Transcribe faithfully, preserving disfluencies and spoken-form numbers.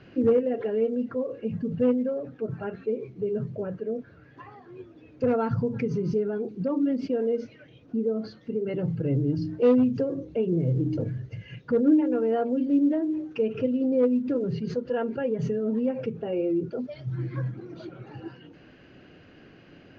nivel académico estupendo por parte de los cuatro trabajos que se llevan dos menciones y dos primeros premios, édito e inédito. Con una novedad muy linda, que es que el inédito nos hizo trampa y hace dos días que está édito.